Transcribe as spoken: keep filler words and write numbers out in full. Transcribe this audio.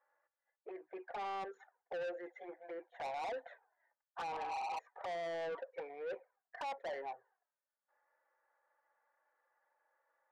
it becomes positively charged and is called a cation.